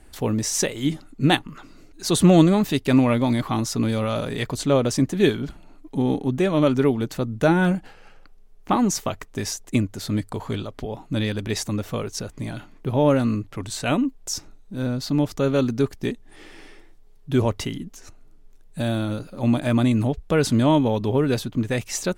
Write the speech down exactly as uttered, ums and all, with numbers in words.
form i sig. Men så småningom fick jag några gånger chansen att göra Ekots lördagsintervju. Och, och det var väldigt roligt för att där fanns faktiskt inte så mycket att skylla på när det gäller bristande förutsättningar. Du har en producent eh, som ofta är väldigt duktig. Du har tid. Eh, om är man inhoppare som jag var, då har du dessutom lite extra